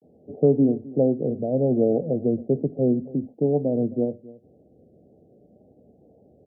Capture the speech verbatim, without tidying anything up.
Proteus plays a minor role as a secretary to store manager